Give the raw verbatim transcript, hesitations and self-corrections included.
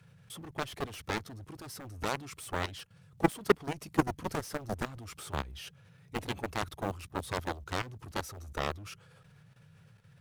sobre quaisquer aspecto de proteção de dados pessoais, consulta política de proteção de dados pessoais. Entre em contacto com o responsável local de proteção de dados